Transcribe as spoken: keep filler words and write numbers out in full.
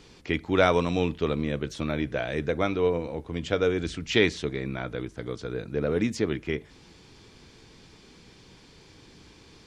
che curavano molto la mia personalità, e da quando ho cominciato ad avere successo che è nata questa cosa de- dell'avarizia, perché